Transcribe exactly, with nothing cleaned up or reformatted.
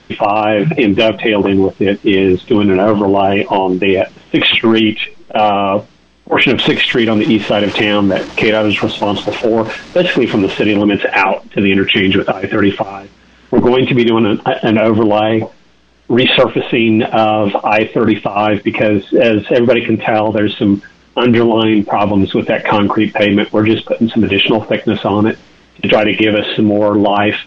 five, and dovetailing with it is doing an overlay on the sixth Street, uh, portion of sixth Street on the east side of town that K D O T is responsible for, basically from the city limits out to the interchange with I thirty-five. We're going to be doing an, an overlay resurfacing of I thirty-five because, as everybody can tell, there's some underlying problems with that concrete pavement. We're just putting some additional thickness on it to try to give us some more life